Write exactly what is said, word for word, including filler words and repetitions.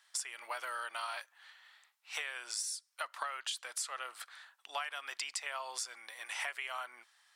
and whether or not his approach that's sort of light on the details and, and heavy on